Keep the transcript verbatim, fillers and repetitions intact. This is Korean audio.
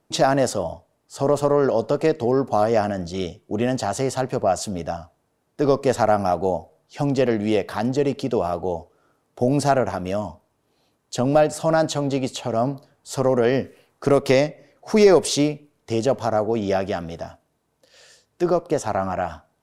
공동체 안에서 서로서로를 어떻게 돌봐야 하는지 우리는 자세히 살펴봤습니다. 뜨겁게 사랑하고 형제를 위해 간절히 기도하고 봉사를 하며 정말 선한 청지기처럼 서로를 그렇게 후회 없이 대접하라고 이야기합니다. 뜨겁게 사랑하라.